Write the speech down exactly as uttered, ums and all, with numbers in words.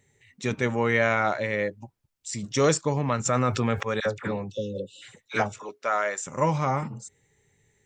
Yo te voy a, eh, si yo escojo manzana, tú me podrías preguntar, ¿la fruta es roja?